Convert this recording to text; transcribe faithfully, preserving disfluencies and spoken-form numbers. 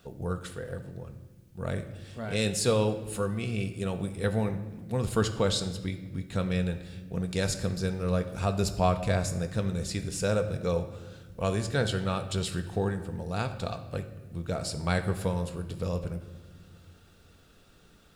but works for everyone, right? Right. And so for me, you know, we everyone one of the first questions we we come in, and when a guest comes in, they're like, "How'd this podcast?" And they come and they see the setup, and they go, "Wow, these guys are not just recording from a laptop. Like, we've got some microphones. We're developing a